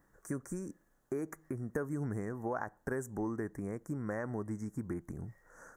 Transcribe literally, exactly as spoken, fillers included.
क्योंकि एक इंटरव्यू में वो एक्ट्रेस बोल देती हैं कि मैं मोदी जी की बेटी हूँ।